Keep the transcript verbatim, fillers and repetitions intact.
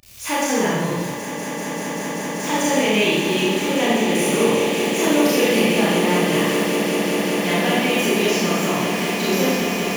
사천남북 사천엔의 잎이 푸르란 들일수록 천록수를 대표하는 나무다. 양반들이 즐겨 심어서 조선